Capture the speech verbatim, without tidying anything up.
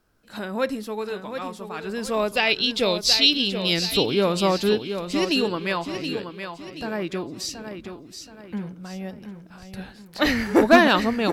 可能会听说过这个广告说法，就是说在一九七零年左右的时候，就是其实离我们没有很远，大概也就五十，大概也就五十，嗯，蛮远的。对，我刚才讲说没有